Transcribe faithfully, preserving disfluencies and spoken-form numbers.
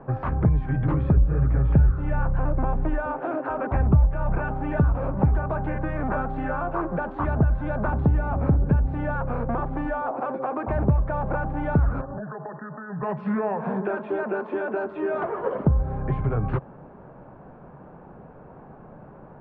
Ich bin nicht wie du, ich erzähle kein Scheiß. Ja, Mafia, habe kein Bock auf Razzia. Bunkerpakete im Dacia, Dacia, Dacia, Dacia, Dacia, Mafia, habe kein Bock auf Razzia. Bunkerpakete im Dacia, Dacia, Dacia, Dacia. Ich bin ein